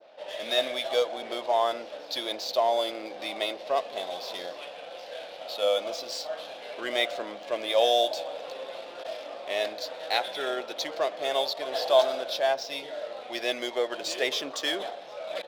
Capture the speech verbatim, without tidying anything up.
And then we go, we move on to installing the main front panels here. So, and this is a remake from, from the old. And after the two front panels get installed in the chassis, we then move over to Station two.